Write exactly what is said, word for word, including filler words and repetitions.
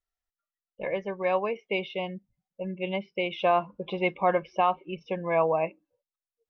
There is a railway station in Vinnytsia which is a part of South Eastern Railway.